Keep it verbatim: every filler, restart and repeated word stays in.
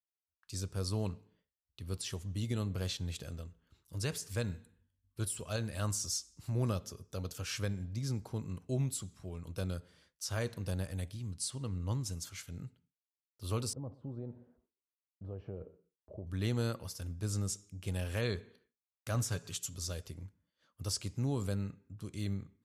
Diese Person, die wird sich auf Biegen und Brechen nicht ändern. Und selbst wenn, willst du allen Ernstes Monate damit verschwenden, diesen Kunden umzupolen und deine Zeit und deine Energie mit so einem Nonsens verschwinden? Du solltest immer zusehen, solche Probleme aus deinem Business generell ganzheitlich zu beseitigen. Und das geht nur, wenn du eben